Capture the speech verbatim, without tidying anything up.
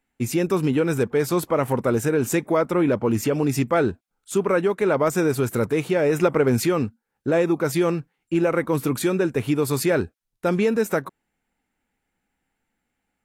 y cientos millones de pesos para fortalecer el C cuatro y la Policía Municipal. Subrayó que la base de su estrategia es la prevención, la educación y la reconstrucción del tejido social. También destacó